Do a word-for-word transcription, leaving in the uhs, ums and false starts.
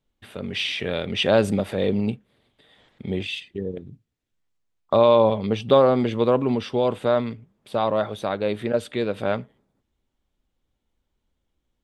فمش مش ازمه، فاهمني؟ مش اه مش ضر... مش بضرب له مشوار، فاهم؟ ساعه رايح وساعه جاي، في ناس كده، فاهم؟